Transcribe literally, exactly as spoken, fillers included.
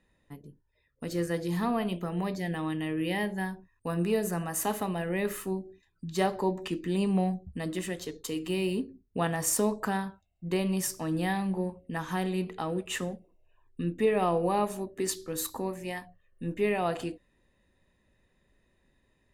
Wachezaji hawa ni pamoja na wanariadha wa mbio za masafa marefu Jacob Kiplimo na Joshua Cheptegei, wanasoka Dennis Onyango na Khalid Aucho, mpira wa wavu Peace Proscovia, mpira wa